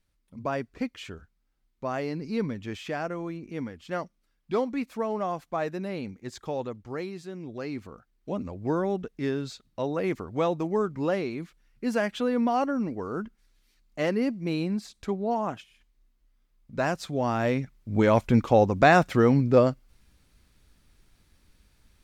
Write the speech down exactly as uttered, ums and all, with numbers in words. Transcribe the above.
by picture, by an image, a shadowy image. Now, don't be thrown off by the name. It's called a brazen laver. What in the world is a laver? Well, the word lave is actually a modern word, and it means to wash. That's why we often call the bathroom the